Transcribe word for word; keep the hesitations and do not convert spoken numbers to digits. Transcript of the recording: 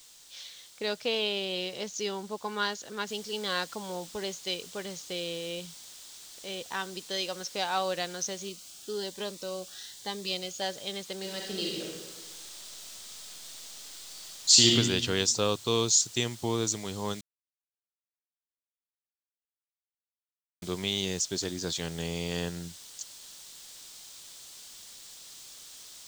Creo que estoy un poco más, más inclinada como por este, por este eh, ámbito, digamos que ahora no sé si tú de pronto también estás en este mismo equilibrio. Sí, pues de hecho había estado todo este tiempo desde muy joven dando mi especialización en,